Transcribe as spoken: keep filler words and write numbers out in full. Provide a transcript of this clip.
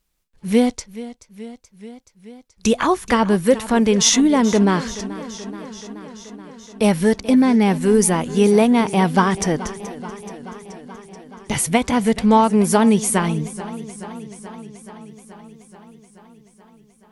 wird, wird, wird, wird, wird. Die Aufgabe wird von den Schülern gemacht. Er wird immer nervöser, je länger er wartet. Das Wetter wird morgen sonnig sein.